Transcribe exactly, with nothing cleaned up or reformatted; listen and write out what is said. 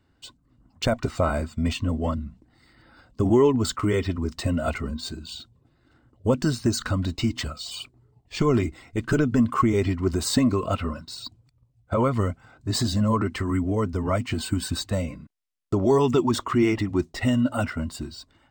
Chapter five, Mishnah one. The world was created with ten utterances. What does this come to teach us? Surely it could have been created with a single utterance. However, this is in order to reward the righteous who sustain. The world that was created with ten utterances